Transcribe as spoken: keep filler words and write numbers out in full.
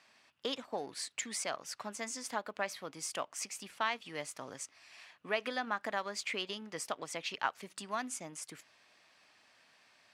Eight holds, two sells. Consensus target price for this stock, sixty-five U S dollars. Regular market hours trading, the stock was actually up fifty-one cents to